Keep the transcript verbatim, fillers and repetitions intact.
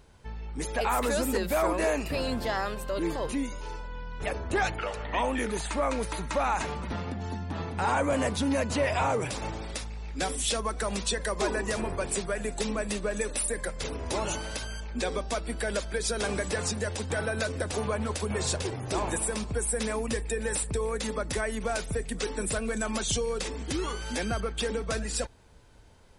Mister Exclusive from pain jams dot com. Yeah, that. Only the strong will survive. Aaron and Junior J R. Nafushawa kamucheka baladi ya mabati bali kumbali bale kuseka. Ndaba papika la pressure langa jachi ya kutalala takuwa no kulesha. The same person ya ule tele story bagayi ba fake beten sangwe na mashodi. Nganaba pielo balisha